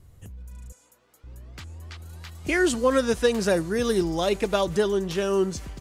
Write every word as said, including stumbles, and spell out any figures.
Here's one of the things I really like about Dylan Jones.